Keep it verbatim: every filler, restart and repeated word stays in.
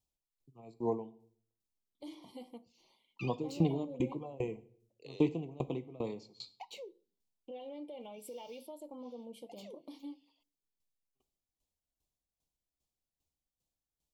No es Gollum. No te he visto ninguna película de. No te he visto ninguna película de esos. Realmente no, y si la vi fue hace como que mucho tiempo.